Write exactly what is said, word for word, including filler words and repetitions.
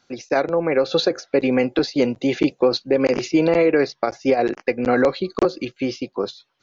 realizar numerosos experimentos científicos de medicina aeroespacial, tecnológicos y físicos.